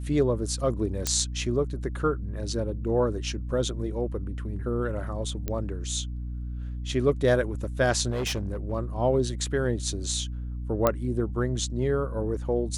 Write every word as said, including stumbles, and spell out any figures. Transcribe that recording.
feel of its ugliness, she looked at the curtain as at a door that should presently open between her and a house of wonders. She looked at it with the fascination that one always experiences for what either brings near or withholds